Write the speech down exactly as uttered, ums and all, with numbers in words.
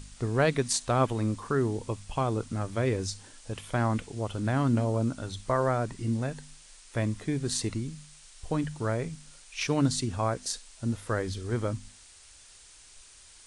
The ragged, starveling crew of pilot Narvaez had found what are now known as Burrard Inlet, Vancouver City, Point Grey, Shaughnessy Heights, and the Fraser River.